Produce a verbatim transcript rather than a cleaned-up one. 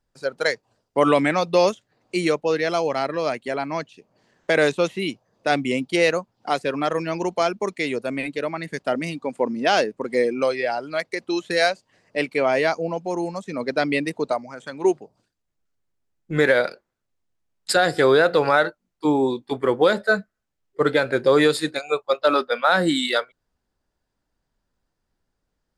hacer tres, por lo menos dos, y yo podría elaborarlo de aquí a la noche. Pero eso sí, también quiero hacer una reunión grupal porque yo también quiero manifestar mis inconformidades, porque lo ideal no es que tú seas el que vaya uno por uno, sino que también discutamos eso en grupo. Mira, sabes que voy a tomar tu, tu propuesta, porque ante todo yo sí tengo en cuenta a los demás y a mí